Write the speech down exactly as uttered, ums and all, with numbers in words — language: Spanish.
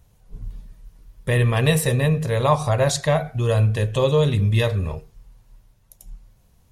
Permanecen entre la hojarasca durante todo el invierno.